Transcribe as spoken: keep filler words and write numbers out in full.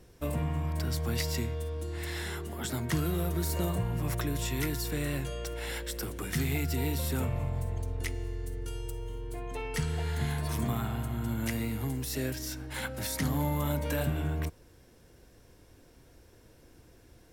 Что-то спасти можно было бы снова включить свет, чтобы видеть все. В моем сердце мы снова так